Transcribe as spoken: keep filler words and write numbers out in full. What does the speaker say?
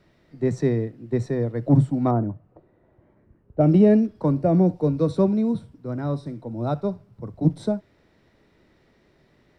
de ese, de ese recurso humano. También contamos con dos ómnibus donados en comodato por CUTSA.